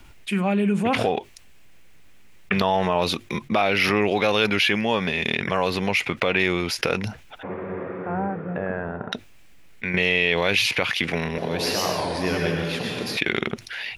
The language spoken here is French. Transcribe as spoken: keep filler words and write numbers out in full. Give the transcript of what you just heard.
Tu devras aller le voir? Pro... Non, malheureusement. Bah, je le regarderai de chez moi, mais malheureusement, je peux pas aller au stade. Ah, euh... Mais ouais, j'espère qu'ils vont réussir à poser la malédiction parce que